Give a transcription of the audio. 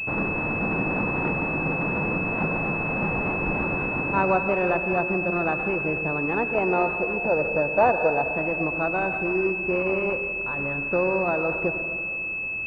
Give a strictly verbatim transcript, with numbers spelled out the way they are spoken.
Aguacero en la ciudad en torno a las seis de esta mañana que nos hizo despertar con las calles mojadas y que alertó a los que